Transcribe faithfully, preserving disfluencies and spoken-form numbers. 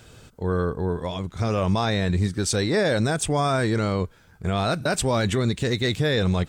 or or I'll cut it on my end, and he's going to say, yeah, and that's why, you know, you know, that, that's why I joined the K K K. And I'm like,